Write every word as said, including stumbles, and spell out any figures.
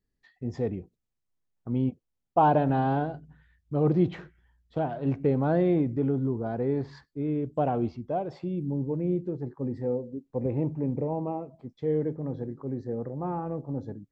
en serio. A mí, para nada, mejor dicho, o sea, el tema de, de los lugares eh, para visitar, sí, muy bonitos, el Coliseo, por ejemplo, en Roma, qué chévere conocer el Coliseo romano, conocer